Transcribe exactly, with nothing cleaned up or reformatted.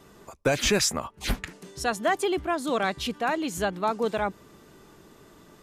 Это честно. Создатели «Прозора» отчитались за два года работы.